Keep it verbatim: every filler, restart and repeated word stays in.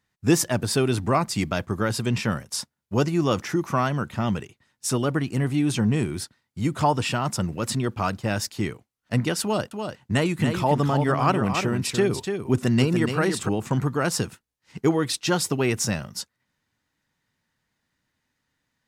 This episode is brought to you by Progressive Insurance. Whether you love true crime or comedy, celebrity interviews or news, you call the shots on what's in your podcast queue. And guess what? What? Now you can now call you can them call on your auto insurance, auto insurance too, too with the Name Your Price tool pro- from Progressive. It works just the way it sounds.